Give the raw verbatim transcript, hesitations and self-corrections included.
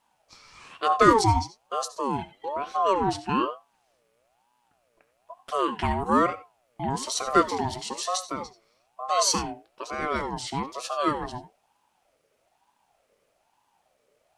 Entonces, este original museo que incaurar los sacerdotes, los exorcistas, dicen que se deben ciertos cerebros.